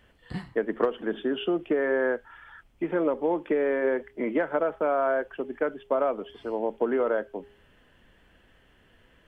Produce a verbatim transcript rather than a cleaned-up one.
για την πρόσκλησή σου και ήθελα να πω και για χαρά στα εξωτικά της παράδοσης. Έχω πολύ ωραία εκπομπή.